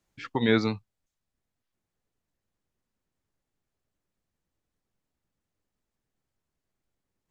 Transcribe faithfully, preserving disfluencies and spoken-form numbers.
Ficou mesmo.